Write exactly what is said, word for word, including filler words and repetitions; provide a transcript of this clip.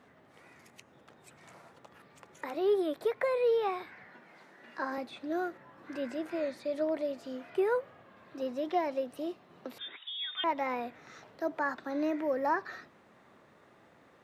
अरे ये क्या कर रही है? आज ना दीदी फिर से रो रही थी। क्यों? दीदी कह रही थी उसको आ रहा है, तो पापा ने बोला